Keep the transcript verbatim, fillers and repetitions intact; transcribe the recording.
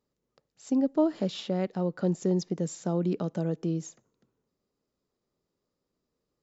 Singapore has shared our concerns with the Saudi authorities.